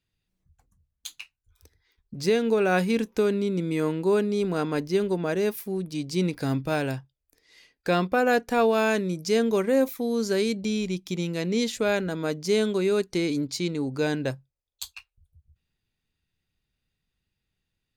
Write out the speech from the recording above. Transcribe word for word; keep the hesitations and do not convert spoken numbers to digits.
Jengo la Hilton ni miongoni mwa majengo marefu jijini Kampala. Kampala Tower ni jengo refu zaidi likilinganishwa na majengo yote nchini Uganda.